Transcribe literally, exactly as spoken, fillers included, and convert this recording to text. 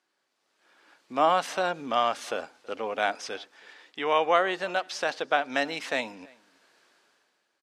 "Martha, Martha," the Lord answered, "you are worried and upset about many things,